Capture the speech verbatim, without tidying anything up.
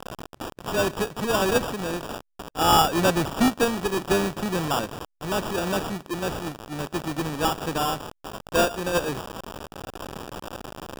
to, to our listeners, uh, you know, there's two things that are guaranteed in life. Unless you, unless you, unless you, you know, think you're getting lost to God. That, you know,